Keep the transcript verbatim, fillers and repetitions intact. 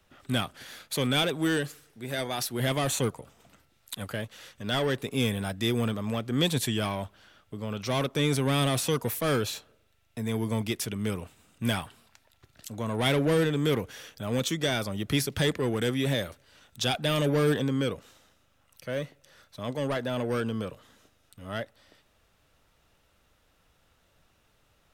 Now, so now that we're we have our we have our circle, okay, and now we're at the end, and I did want to I want to mention to y'all, we're going to draw the things around our circle first, and then we're going to get to the middle. Now, I'm going to write a word in the middle, and I want you guys on your piece of paper or whatever you have, jot down a word in the middle, okay? So I'm going to write down a word in the middle, all right?